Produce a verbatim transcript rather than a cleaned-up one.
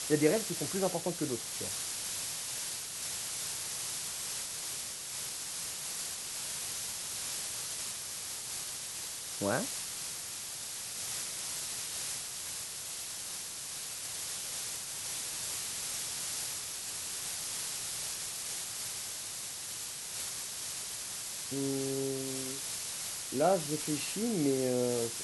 Il y a des règles qui sont plus importantes que d'autres. Ouais. Hum, là, je réfléchis, mais... Euh,